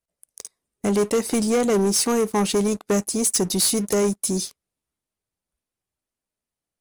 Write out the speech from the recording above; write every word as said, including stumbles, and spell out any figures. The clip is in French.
Elle est affiliée à la Mission évangélique baptiste du Sud d'Haïti.